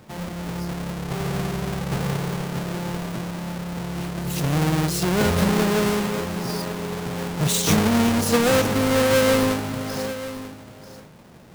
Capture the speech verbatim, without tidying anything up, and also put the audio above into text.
There's a place where streams of grace